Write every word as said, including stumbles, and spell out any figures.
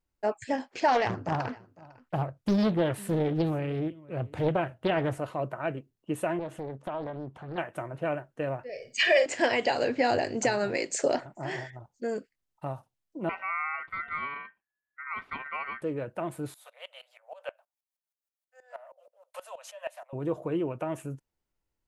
呃漂漂亮的。啊啊，第一个是因为呃陪伴，第二个是好打理，第三个是招人疼爱，长得漂亮，对吧？对，招人疼爱，长得漂亮，你讲的没错。啊啊啊！嗯，好，那这个当时水里游的，呃，不是我现在想的，我就回忆我当时